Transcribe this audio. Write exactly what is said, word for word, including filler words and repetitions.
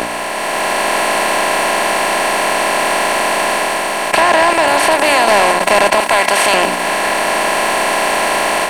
Caramba, eu não sabia não, que era tão perto assim.